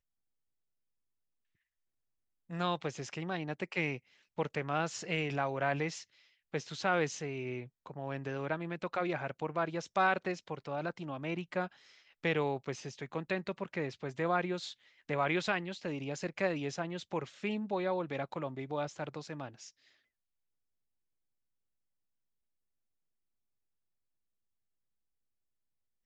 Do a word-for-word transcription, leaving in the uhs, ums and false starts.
No, pues es que imagínate que por temas eh, laborales, pues tú sabes, eh, como vendedor a mí me toca viajar por varias partes, por toda Latinoamérica, pero pues estoy contento porque después de varios, de varios años, te diría cerca de diez años, por fin voy a volver a Colombia y voy a estar dos semanas.